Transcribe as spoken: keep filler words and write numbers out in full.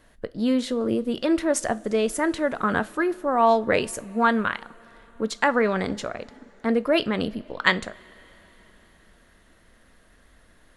but usually the interest of the day centered on a free-for-all race of one mile, which everyone enjoyed, and a great many people entered.